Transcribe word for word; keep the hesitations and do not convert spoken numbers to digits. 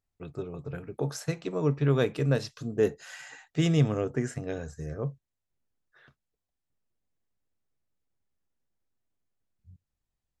들어오더라고요. 꼭 세 끼 먹을 필요가 있겠나 싶은데 비님은 어떻게 생각하세요?